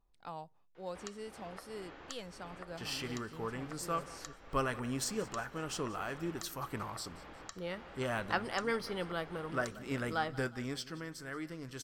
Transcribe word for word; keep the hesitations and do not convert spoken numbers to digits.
哦，我其实从事电商这个 just shitty recordings and stuff. But like when you see a black metal show live, dude, it's fucking awesome. Yeah. Yeah. The, I've I've never seen a black metal like in like live. the the instruments and everything, and just